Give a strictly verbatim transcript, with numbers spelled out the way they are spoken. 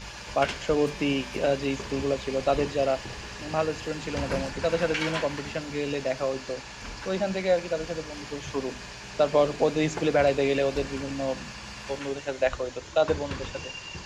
পার্শ্ববর্তী আ যে স্কুলগুলা ছিল তাদের যারা ভালো স্টুডেন্ট ছিল মোটামুটি তাদের সাথে বিভিন্ন কম্পিটিশন গেলে দেখা হইতো। তো ওইখান থেকে আরকি তাদের সাথে বন্ধুত্ব শুরু। তারপর ওদের স্কুলে বেড়াইতে গেলে ওদের বিভিন্ন বন্ধুদের সাথে দেখা হইতো। তাদের বন্ধুদের সাথে